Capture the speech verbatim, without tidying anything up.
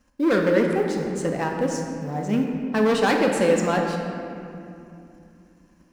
You are very fortunate, said Athos, rising. I wish I could say as much.